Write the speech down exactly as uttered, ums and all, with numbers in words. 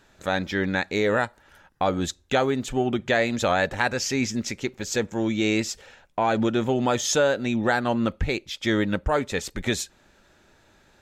fan during that era. I was going to all the games. I had had a season ticket for several years. I would have almost certainly ran on the pitch during the protests because